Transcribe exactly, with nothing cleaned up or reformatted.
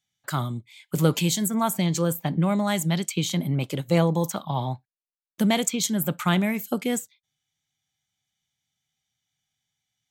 com, with locations in Los Angeles that normalize meditation and make it available to all. Though meditation is the primary focus,